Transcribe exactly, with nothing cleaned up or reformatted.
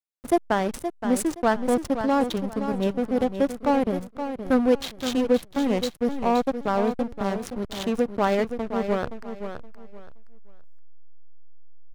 Suffice, Missus Blackwell took lodgings in the neighborhood of this garden, from which she was furnished with all the flowers and plants which she required for her work.